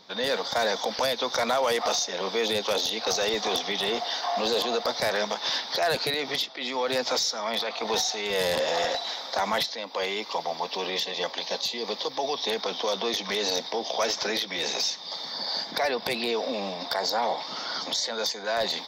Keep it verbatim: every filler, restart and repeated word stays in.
Janeiro, cara, acompanha teu canal aí, parceiro. Eu vejo aí tuas dicas aí, teus vídeos aí, nos ajuda pra caramba. Cara, eu queria te pedir uma orientação, hein, já que você é, tá há mais tempo aí como motorista de aplicativo. Eu tô há pouco tempo, eu tô há dois meses e pouco, quase três meses. Cara, eu peguei um casal no centro da cidade